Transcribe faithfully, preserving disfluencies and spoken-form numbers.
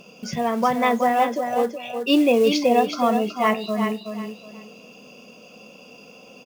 می‌توان با نظرات خود این نوشته را کامل‌تر کنید.